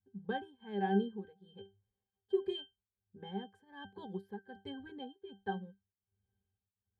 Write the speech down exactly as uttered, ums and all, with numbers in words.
بڑی حیرانی ہو رہی ہے کیونکہ میں اکثر آپ کو غصہ کرتے ہوئے نہیں دیکھتا ہوں۔